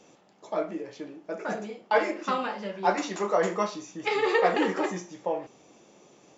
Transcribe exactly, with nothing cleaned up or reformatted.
quite a bit actually. I think I think she I think she broke up with him cause she's he's I think it's cause he's deformed